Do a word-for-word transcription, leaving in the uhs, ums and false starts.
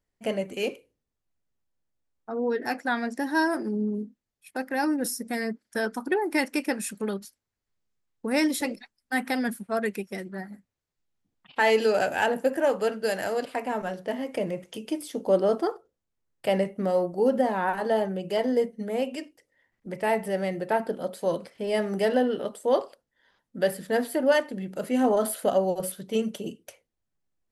كانت ايه؟ أول أكلة عملتها مم، مش فاكرة أوي، بس كانت تقريبا كانت كيكة بالشوكولاتة، وهي اللي شجعتني إن أنا أكمل في حوار الكيكات ده يعني. حلو أوي. على فكرة برضو انا اول حاجة عملتها كانت كيكة شوكولاتة. كانت موجودة على مجلة ماجد بتاعت زمان، بتاعت الاطفال، هي مجلة للاطفال، بس في نفس الوقت بيبقى فيها وصفة او وصفتين كيك.